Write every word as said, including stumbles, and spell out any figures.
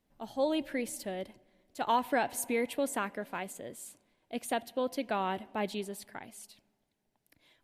a holy priesthood, to offer up spiritual sacrifices acceptable to God by Jesus Christ.